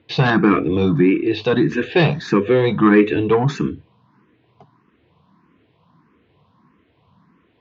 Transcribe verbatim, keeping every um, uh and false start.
say about the movie is that its effects are very great and awesome.